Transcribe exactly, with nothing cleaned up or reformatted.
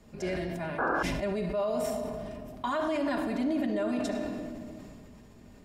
Did, in fact. And we both, oddly enough, we didn't even know each other.